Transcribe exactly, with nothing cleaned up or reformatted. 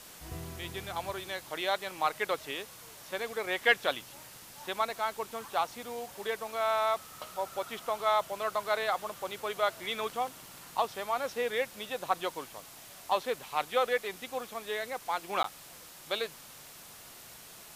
जेन आमर इन खड़िया जेन मार्केट अच्छे सेने गोटे रेकेट चली से मैंने क्या कर चाषी रु कोड़े टंका पचिश टंका पंद्रह टंकार आपन पनीपरिया किणी नौछन आउ से माने से रेट निजे धार्य करुछन आउ से धार्य रेट एमती करुछन जे आज्ञा पाँच गुणा बेले